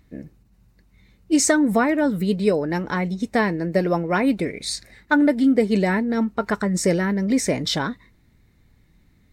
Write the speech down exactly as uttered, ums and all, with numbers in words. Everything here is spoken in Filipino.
Isang viral video ng alitan ng dalawang riders ang naging dahilan ng pagkakansela ng lisensya